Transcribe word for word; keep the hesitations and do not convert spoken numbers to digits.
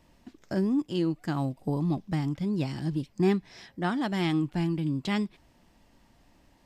ứng yêu cầu của một bạn thính giả ở Việt Nam, đó là bạn Phan Đình Tranh.